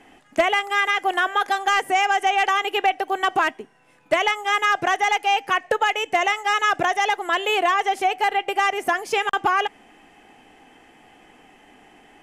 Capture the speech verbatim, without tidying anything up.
తెలంగాణకు నమ్మకంగా సేవ చేయడానికి పెట్టుకున్న పార్టీ, తెలంగాణ ప్రజలకే కట్టుబడి తెలంగాణ ప్రజలకు మళ్ళీ రాజశేఖర్ రెడ్డి గారి సంక్షేమ పాలన